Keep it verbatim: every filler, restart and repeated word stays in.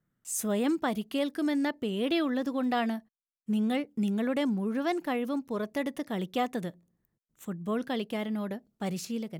സ്വയം പരിക്കേൽക്കുമെന്ന പേടി ഉള്ളതുകൊണ്ടാണ് നിങ്ങൾ നിങ്ങളുടെ മുഴുവൻ കഴിവും പുറത്തെടുത്ത് കളിക്കാത്തത്. ഫുട്ബോൾ കളിക്കാരനോട് പരിശീലകൻ